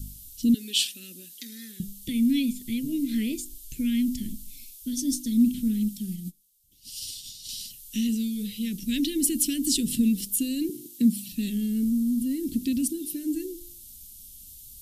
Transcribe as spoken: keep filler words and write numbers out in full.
So eine Mischfarbe. Ah, dein neues Album heißt Primetime. Was ist deine Primetime? Also, ja, Primetime ist jetzt zwanzig Uhr fünfzehn im Fernsehen. Guckt ihr das noch, Fernsehen?